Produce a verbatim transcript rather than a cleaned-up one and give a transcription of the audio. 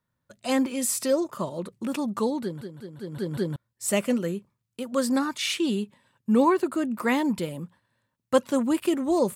and is still called Little Golden. Secondly, it was not she, nor the good grandame, but the wicked wolf